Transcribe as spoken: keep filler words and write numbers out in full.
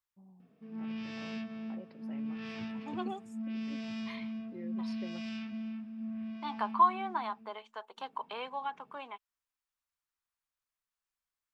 ああ、なるほど。ありがとうございます。いろいろしてます。なんかこういうのやってる人って結構英語が得意な